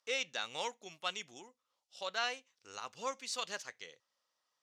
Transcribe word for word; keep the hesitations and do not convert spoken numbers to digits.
এই ডাঙৰ কোম্পানীবোৰ সদায় লাভৰ পিছতহে থাকে।